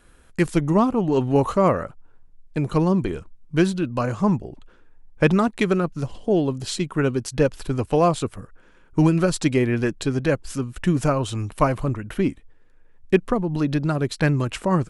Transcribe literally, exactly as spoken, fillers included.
If the grotto of Guajara in Colombia, visited by Humboldt, had not given up the whole of the secret of its depth to the philosopher, who investigated it to the depth of two thousand five hundred feet, it probably did not extend much farther.